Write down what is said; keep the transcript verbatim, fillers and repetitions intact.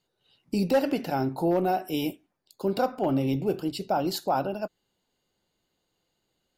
Il derby tra Ancona e contrappone le due principali squadre della